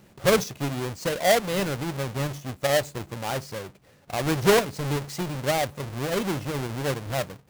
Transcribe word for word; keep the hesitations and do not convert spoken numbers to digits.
persecute you, and say all manner of evil against you falsely for my sake. Uh, rejoice and be exceeding glad, for great is your reward in heaven.